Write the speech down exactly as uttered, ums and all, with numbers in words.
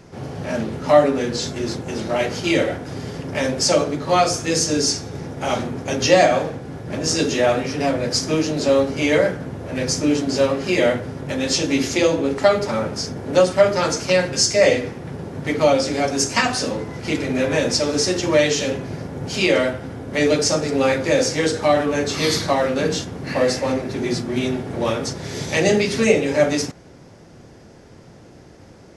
and cartilage is, is right here. And so because this is um, a gel, and this is a gel, you should have an exclusion zone here, an exclusion zone here, and it should be filled with protons. And those protons can't escape because you have this capsule keeping them in. So the situation here may look something like this. Here's cartilage, here's cartilage, corresponding to these green ones. And in between, you have these